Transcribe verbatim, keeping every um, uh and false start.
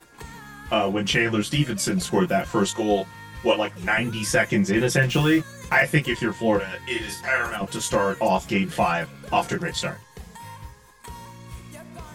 uh, when Chandler Stevenson scored that first goal, what, like ninety seconds in, essentially. I think if you're Florida, it is paramount to start off game five off to a great start.